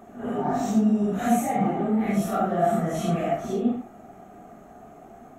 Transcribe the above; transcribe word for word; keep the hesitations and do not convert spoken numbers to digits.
qui précède donc l'histoire de la Fondation Galatier.